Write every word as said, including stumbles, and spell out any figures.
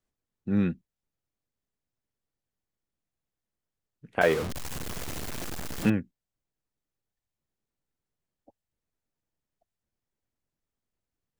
امم. ايوه. امم.